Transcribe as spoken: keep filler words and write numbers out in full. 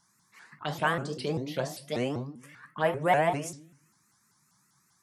I found it interesting. I read